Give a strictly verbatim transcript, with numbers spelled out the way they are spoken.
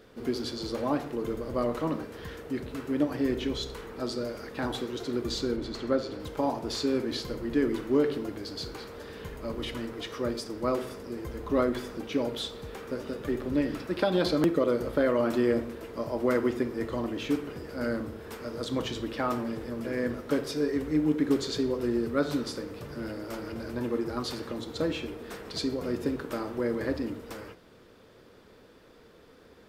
Businesses is the lifeblood of, of our economy. You, we're not here just as a, a council that just delivers services to residents. Part of the service that we do is working with businesses, uh, which means which creates the wealth, the, the growth, the jobs that, that people need. They can, yes, and we've got a, a fair idea of where we think the economy should be, um, as much as we can. Um, but uh, it, it would be good to see what the residents think, uh, and, and anybody that answers the consultation, to see what they think about where we're heading.